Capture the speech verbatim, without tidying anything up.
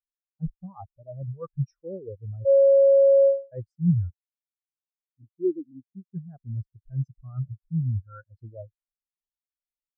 I thought that I had more control over my I've seen her, and feel that my future happiness depends upon obtaining her as a wife.